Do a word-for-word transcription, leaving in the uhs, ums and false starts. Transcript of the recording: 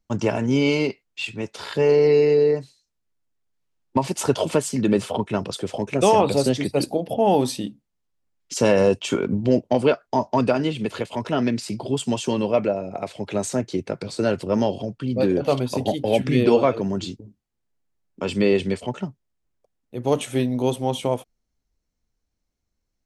En dernier, je mettrais. Mais en fait, ce serait trop facile de mettre Franklin, parce que Franklin, c'est un Non, ça, personnage se- que ça te- se comprend aussi. ça, tu- Bon, en vrai, en, en dernier, je mettrais Franklin, même si grosse mention honorable à, à Franklin cinq, qui est un personnage vraiment rempli Ouais, de, attends, mais c'est rem- qui que tu rempli mets en d'aura, comme on dernier, du dit. coup? Bah, je mets, je mets Franklin. Et pourquoi tu fais une grosse mention à...